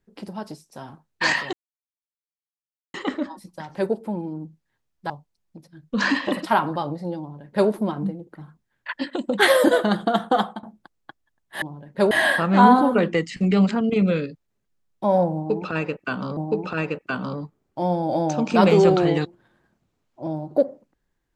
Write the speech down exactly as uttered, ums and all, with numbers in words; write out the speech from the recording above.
기도 하지, 진짜. 맞아. 아, 진짜. 배고픔, 나, 진짜. 그래서 잘 안 봐, 음식 영화를. 배고프면 안 되니까. 영화를. 배고, 밤에 호수 갈 아, 때 중경삼림을 꼭 어, 봐야겠다. 어, 꼭 어, 봐야겠다. 어. 어, 어. 썬킹 맨션 가려고. 나도, 어, 꼭